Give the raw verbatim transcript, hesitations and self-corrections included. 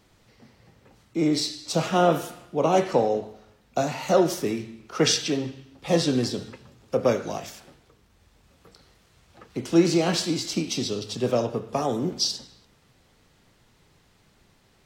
is to have what I call a healthy Christian pessimism about life. Ecclesiastes teaches us to develop a balanced